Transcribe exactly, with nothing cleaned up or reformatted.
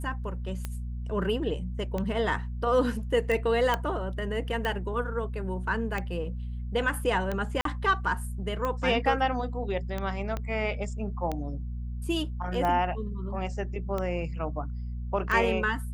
porque es horrible, se congela todo, se te congela todo, tenés que andar gorro, que bufanda, que demasiado, demasiadas capas de ropa. Sí, hay que andar muy cubierto, imagino que es incómodo. Sí, andar es incómodo con ese tipo de ropa. Porque además